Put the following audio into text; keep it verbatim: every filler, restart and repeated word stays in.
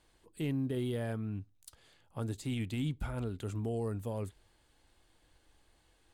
In the um, on the T U D panel, there's more involved.